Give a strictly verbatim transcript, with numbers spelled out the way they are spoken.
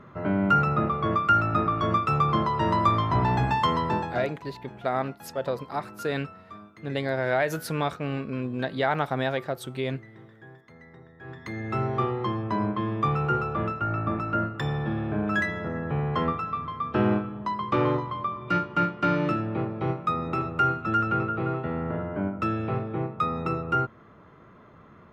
Eigentlich geplant, zweitausendachtzehn eine längere Reise zu machen, ein Jahr nach Amerika zu gehen.